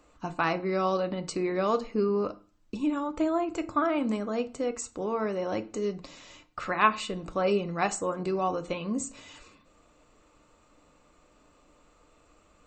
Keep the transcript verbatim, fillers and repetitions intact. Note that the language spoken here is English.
a five-year-old and a two-year-old who, you know, they like to climb, they like to explore, they like to crash and play and wrestle and do all the things.